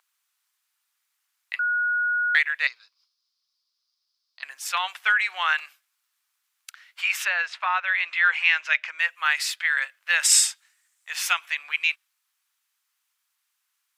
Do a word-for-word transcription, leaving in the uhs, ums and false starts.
and greater David. And in Psalm thirty-one, he says, Father, into your hands I commit my spirit. This is something we need.